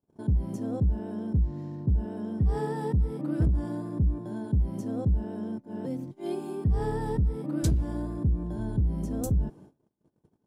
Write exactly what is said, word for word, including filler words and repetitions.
little girl, girl. I grew up a little girl, girl with dreams. I grew up a little girl.